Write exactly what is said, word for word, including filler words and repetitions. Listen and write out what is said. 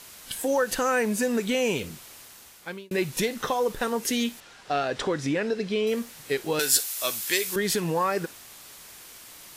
four times in the game. I mean, they did call a penalty uh, towards the end of the game. It was a big reason why the